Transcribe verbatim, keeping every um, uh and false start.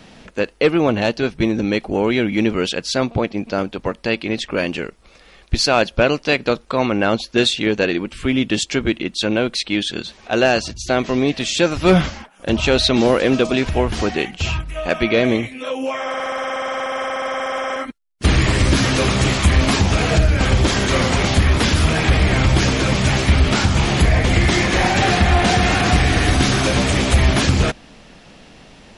that everyone had to have been in the MechWarrior universe at some point in time to partake in its grandeur. Besides, Battletech dot com announced this year that it would freely distribute it, so no excuses. Alas, it's time for me to shut up and show some more M W four footage. Happy gaming!